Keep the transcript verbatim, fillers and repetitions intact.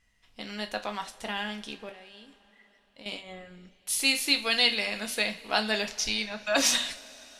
en una etapa más tranqui por ahí. Em, sí, sí, ponele, no sé, banda Los Chinos, todo eso.